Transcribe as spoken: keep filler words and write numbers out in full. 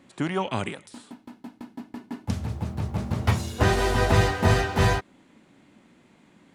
Studio audience.